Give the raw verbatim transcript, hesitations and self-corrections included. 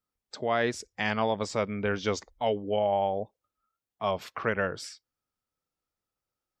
twice, and all of a sudden there's just a wall of critters.